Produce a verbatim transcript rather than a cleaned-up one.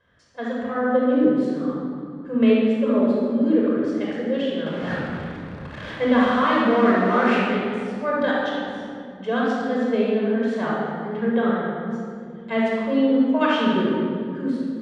as a part of the news, um, who makes the most ludicrous exhibition of them, and a high-born marchioness or duchess, just as vain of herself and her diamonds as Queen Quashyboo, whose